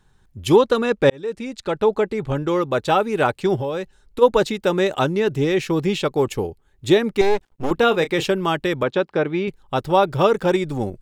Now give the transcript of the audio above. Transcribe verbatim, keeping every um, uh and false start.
જો તમે પહેલેથી જ કટોકટી ભંડોળ બચાવી રાખ્યું હોય, તો પછી તમે અન્ય ધ્યેય શોધી શકો છો, જેમ કે મોટા વેકેશન માટે બચત કરવી અથવા ઘર ખરીદવું.